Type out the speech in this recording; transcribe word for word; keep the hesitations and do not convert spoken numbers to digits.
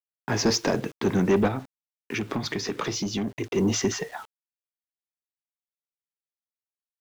À ce stade de nos débats, je pense que ces précisions étaient nécessaires.